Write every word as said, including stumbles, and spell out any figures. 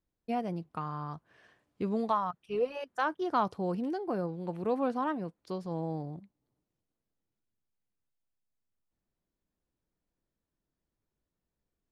해야 되니까 이 뭔가 계획 짜기가 더 힘든 거예요. 뭔가 물어볼 사람이 없어서.